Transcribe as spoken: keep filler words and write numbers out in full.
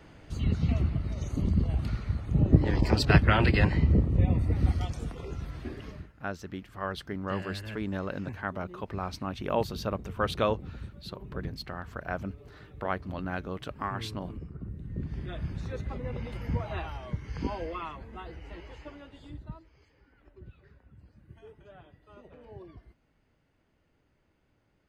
Here he comes back round again. As they beat Forest Green Rovers three nil in the Carabao Cup last night. He also set up the first goal, so a brilliant start for Evan. Brighton will now go to Arsenal. Yeah, it's just coming underneath you right there. Oh wow, that is insane. Just coming under you, Sam?